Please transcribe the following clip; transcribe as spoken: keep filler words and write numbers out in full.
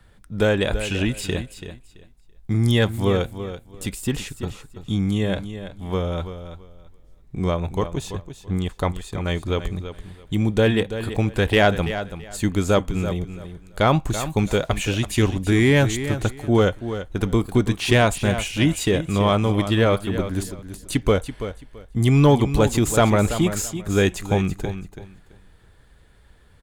Дали общежитие не в текстильщиках и не в главном корпусе, не в кампусе на юго-западной. Ему дали каком-то рядом с юго-западным кампусе, в каком-то общежитии РУДН, что такое. Это было какое-то частное общежитие, но оно выделяло как бы для... Типа, немного платил сам РАНХИКС за эти комнаты.